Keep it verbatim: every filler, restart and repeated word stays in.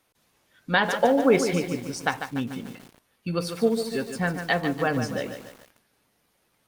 Matt always hated the staff meeting. He was forced to attend every Wednesday.